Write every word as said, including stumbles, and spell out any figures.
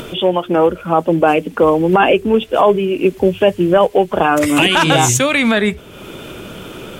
zondag nodig gehad om bij te komen. Maar ik moest al die confetti wel opruimen. Ai, ja. Sorry Marie.